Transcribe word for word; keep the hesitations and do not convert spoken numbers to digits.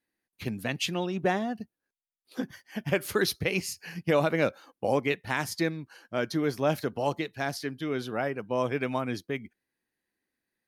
conventionally bad at first base, you know, having a ball get past him uh, to his left, a ball get past him to his right, a ball hit him on his big